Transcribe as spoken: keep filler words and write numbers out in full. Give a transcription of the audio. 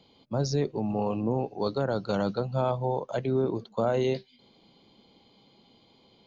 maze umuntu wagaragaraga nk'aho ariwe utwaye